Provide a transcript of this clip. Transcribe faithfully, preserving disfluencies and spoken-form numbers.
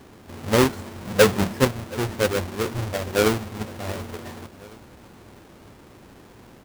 Most of the sentences have been written by those who planned it.